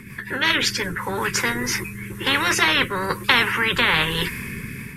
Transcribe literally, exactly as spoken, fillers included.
Most important, he was able every day.